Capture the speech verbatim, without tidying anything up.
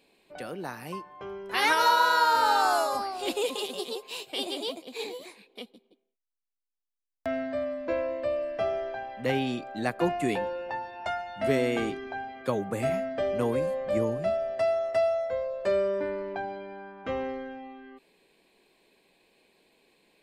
trở lại. Đây là câu chuyện về cậu bé nói dối.